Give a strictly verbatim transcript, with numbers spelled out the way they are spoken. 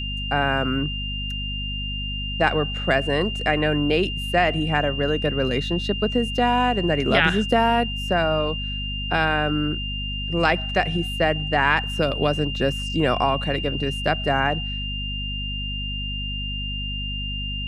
um, that were present. I know Nate said he had a really good relationship with his dad and that he loves yeah. his dad. So, um, liked that he said that. So it wasn't just, you know, all credit given to his stepdad.